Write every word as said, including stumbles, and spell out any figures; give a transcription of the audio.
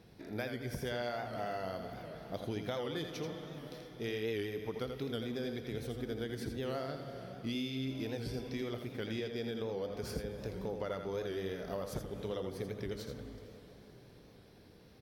Nadie que se ha adjudicado el hecho, eh, por tanto una línea de investigación que tendrá que ser llevada y, y en ese sentido la Fiscalía tiene los antecedentes como para poder eh, avanzar junto con la Policía de Investigaciones.